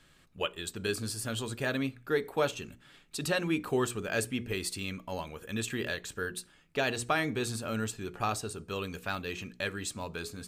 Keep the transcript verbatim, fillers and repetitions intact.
What is the Business Essentials Academy? Great question. It's a ten-week course where the S B PACE team, along with industry experts, guide aspiring business owners through the process of building the foundation every small business